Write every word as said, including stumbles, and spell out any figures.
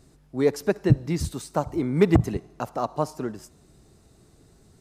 We expected this to start immediately after apostolic